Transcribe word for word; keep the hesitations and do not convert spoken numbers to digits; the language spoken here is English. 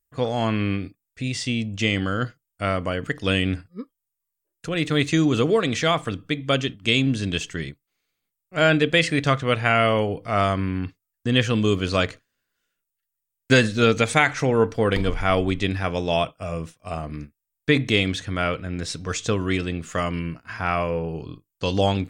on P C Gamer uh, by Rick Lane. twenty twenty-two was a warning shot for the big-budget games industry. And it basically talked about how um, the initial move is like the, the the factual reporting of how we didn't have a lot of um, big games come out, and this we're still reeling from how the long